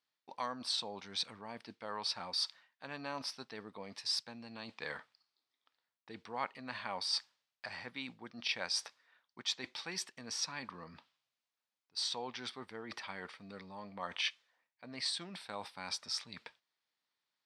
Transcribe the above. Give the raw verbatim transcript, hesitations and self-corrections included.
Armed soldiers arrived at Beryl's house and announced that they were going to spend the night there. They brought in the house a heavy wooden chest, which they placed in a side room. The soldiers were very tired from their long march, and they soon fell fast asleep.